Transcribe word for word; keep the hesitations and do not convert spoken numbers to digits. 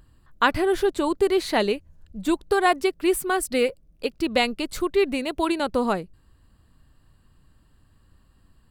আঠারোশো চৌতিরিশ সালে যুক্তরাজ্যে ক্রিসমাস ডে একটি ব্যাংকে ছুটির দিনে পরিণত হয়।